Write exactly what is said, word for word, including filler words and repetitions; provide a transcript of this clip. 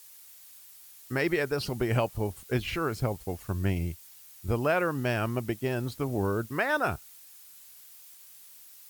maybe this will be helpful. It sure is helpful for me. The letter mem begins the word manna.